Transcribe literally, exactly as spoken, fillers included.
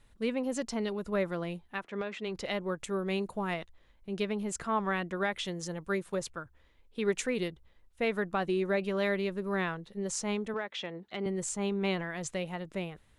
Leaving his attendant with Waverly, after motioning to Edward to remain quiet and giving his comrade directions in a brief whisper, he retreated, favored by the irregularity of the ground, in the same direction and in the same manner as they had advanced.